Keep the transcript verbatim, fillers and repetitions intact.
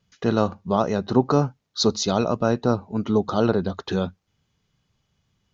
Schriftsteller war er Drucker, Sozialarbeiter und Lokalredakteur.